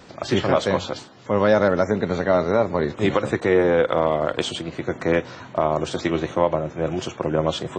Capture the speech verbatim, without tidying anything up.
Así Fíjate, son las cosas. Pues vaya revelación que nos acabas de dar, Boris. Y parece que uh, eso significa que uh, los testigos de Jehová van a tener muchos problemas en futuro.